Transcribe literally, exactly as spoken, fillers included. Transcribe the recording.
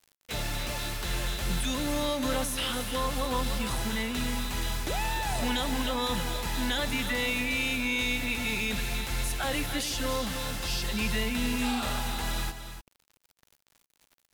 دور از هوای خونه خونمونو ندیدیم، تعریفشو شنیدیم.